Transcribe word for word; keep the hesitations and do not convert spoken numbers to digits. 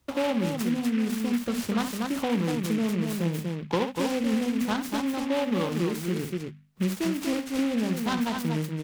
ホームいちねんにせんとします。ホームいちねんにせん、合計にねんさんさんのホームを有する。にせんじゅうきゅうねんさんがつに